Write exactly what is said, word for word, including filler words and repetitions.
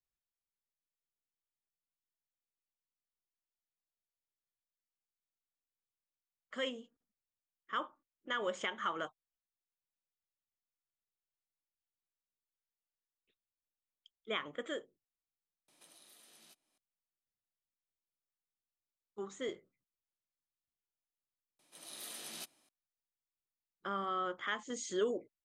可以。好，那我想好了。两个字。不是。呃，它是食物。